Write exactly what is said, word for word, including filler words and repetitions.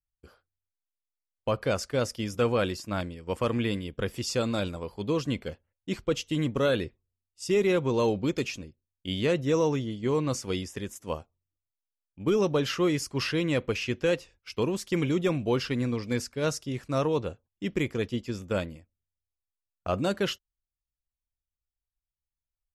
Пока сказки издавались нами в оформлении профессионального художника, их почти не брали. Серия была убыточной, и я делал ее на свои средства. Было большое искушение посчитать, что русским людям больше не нужны сказки их народа, и прекратить издание. Однако,